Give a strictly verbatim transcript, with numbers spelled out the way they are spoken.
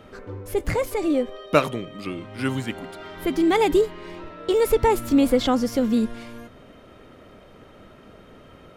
C'est très sérieux. Pardon, je, je vous écoute. C'est une maladie. Il ne sait pas estimer ses chances de survie.